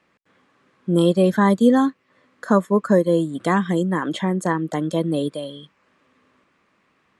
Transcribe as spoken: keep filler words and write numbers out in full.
你哋快啲啦!舅父佢哋而家喺南昌站等緊你哋